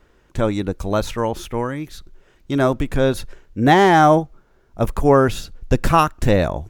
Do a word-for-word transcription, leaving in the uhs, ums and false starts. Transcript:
tell you the cholesterol stories, you know, because now, of course, the cocktail,